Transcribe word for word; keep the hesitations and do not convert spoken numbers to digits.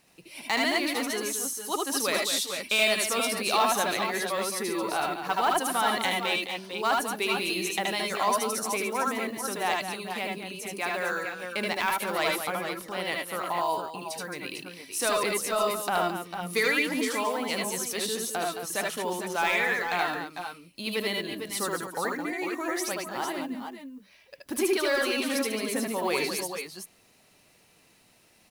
And, and then, then you're supposed to flip the switch, and it's supposed to be awesome, and you're supposed to um, have lots of fun and make, and make lots of babies, and then you're also supposed to stay Mormon so that you can be together in the afterlife on your planet for all eternity. So it's both um, very controlling and suspicious of sexual desire, um, even in sort of ordinary course, like not in particularly interestingly sinful ways.